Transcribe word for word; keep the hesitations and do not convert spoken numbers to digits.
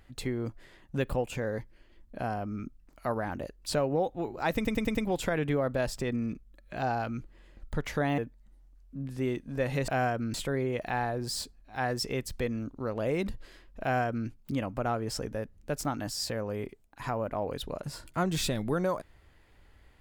to the culture um, around it. So we'll, we'll I think, think think think we'll try to do our best in um, portraying the the his, um, history as as it's been relayed. Um, you know, but obviously that that's not necessarily how it always was. I'm just saying we're no